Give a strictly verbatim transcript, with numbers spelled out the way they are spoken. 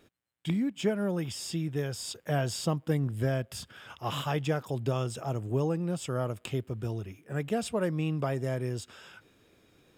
Do you generally see this as something that a hijackal does out of willingness or out of capability? And I guess what I mean by that is